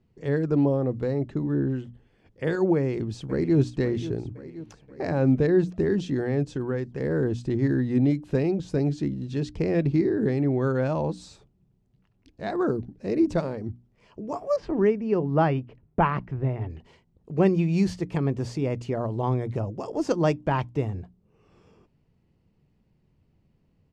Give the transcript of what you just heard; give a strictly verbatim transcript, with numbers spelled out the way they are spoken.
air them on a Vancouver airwaves radio station. And there's there's your answer right there, is to hear unique things, things that you just can't hear anywhere else. Ever, anytime. What was radio like back then, when you used to come into C I T R long ago? What was it like back then?